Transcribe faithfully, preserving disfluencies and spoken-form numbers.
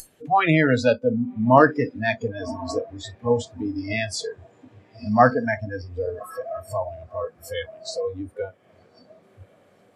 The point here is that the market mechanisms that were supposed to be the answer, and the market mechanisms are, are falling apart and failing. So you've got